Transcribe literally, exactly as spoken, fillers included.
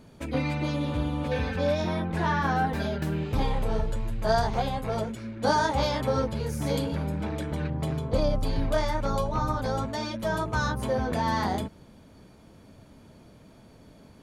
The handbook, the handbook, you see. If you ever wanna make a monster life,